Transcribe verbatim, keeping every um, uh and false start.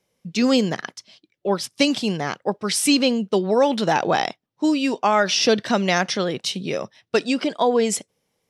doing that or thinking that or perceiving the world that way. Who you are should come naturally to you, but you can always